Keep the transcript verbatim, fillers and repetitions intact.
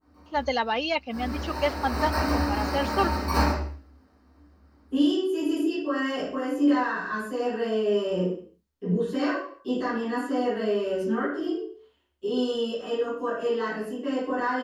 islas de la bahía que me han dicho que es fantástico para hacer surf. Y sí, sí, sí, puede, puedes ir a, a hacer eh, buceo y también hacer eh, snorkeling. Y en los, co- el arrecife de coral